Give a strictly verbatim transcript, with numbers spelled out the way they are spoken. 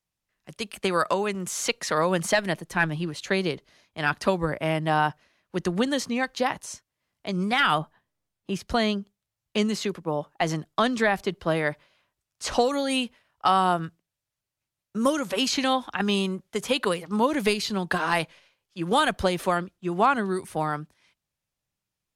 I think they were oh and six or oh and seven at the time that he was traded in October, and uh, with the winless New York Jets. And now he's playing in the Super Bowl as an undrafted player, totally um, motivational. I mean, the takeaway, motivational guy. You want to play for him. You want to root for him.